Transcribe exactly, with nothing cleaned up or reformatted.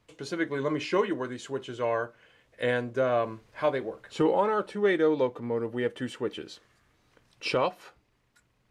specifically, let me show you where these switches are and um, how they work. So on our two eighty locomotive, we have two switches. Chuff